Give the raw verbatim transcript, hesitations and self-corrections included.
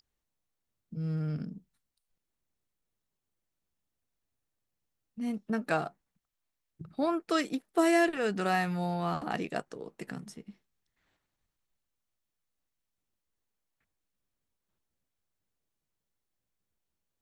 うん。ね、なんか、ほんといっぱいあるドラえもんはありがとうって感じ。